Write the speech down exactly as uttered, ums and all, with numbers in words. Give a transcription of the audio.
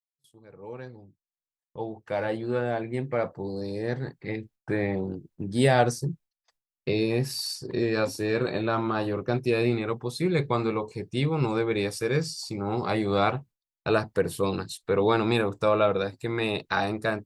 sus errores o, o buscar ayuda de alguien para poder este, guiarse es eh, hacer la mayor cantidad de dinero posible, cuando el objetivo no debería ser ese, sino ayudar a las personas. Pero bueno, mira, Gustavo, la verdad es que me ha encantado